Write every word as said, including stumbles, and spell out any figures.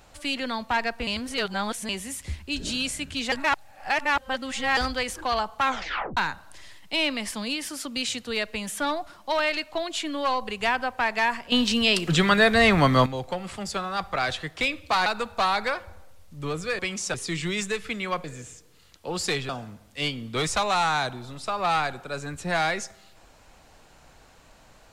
filho não paga P M S, eu não seis meses, e disse que já acaba do gerando a escola particular. Emerson, isso substitui a pensão ou ele continua obrigado a pagar em dinheiro? De maneira nenhuma, meu amor. Como funciona na prática? Quem paga, paga duas vezes. Pensa, se o juiz definiu a vezes, ou seja, em dois salários, um salário, trezentos reais,